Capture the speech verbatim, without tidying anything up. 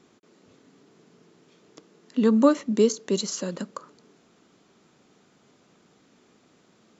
любовь без пересадок